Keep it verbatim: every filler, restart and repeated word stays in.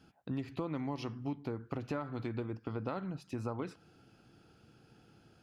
Ніхто не може бути притягнутий до відповідальності за висловлення